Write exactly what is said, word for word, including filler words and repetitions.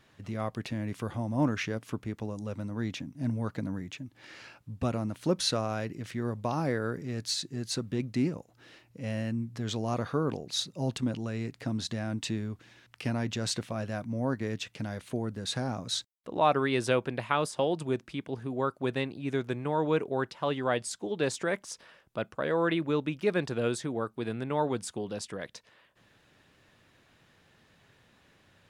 the opportunity for home ownership for people that live in the region and work in the region. But on the flip side, if you're a buyer, it's it's a big deal. And there's a lot of hurdles. Ultimately, it comes down to, can I justify that mortgage? Can I afford this house? The lottery is open to households with people who work within either the Norwood or Telluride school districts, but priority will be given to those who work within the Norwood School District.